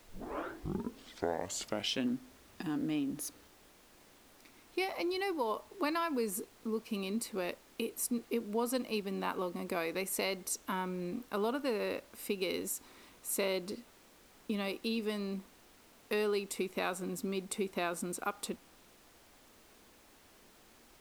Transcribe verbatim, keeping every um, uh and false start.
Frost fashion uh, means. Yeah, and you know what? When I was looking into it, it's it wasn't even that long ago. They said um, a lot of the figures said, you know, even early two thousands, mid two thousands, up to